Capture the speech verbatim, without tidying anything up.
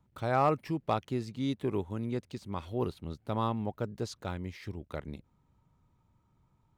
خیال چھُ پٲکیزگی تہٕ روحٲنیت کِس ماحولس منٛز تمام مُقدس کامہِ شروٗع کرنہِ۔